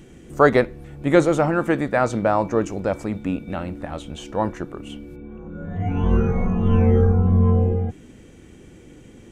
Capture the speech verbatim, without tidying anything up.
frigate, because those one hundred fifty thousand battle droids will definitely beat nine thousand stormtroopers.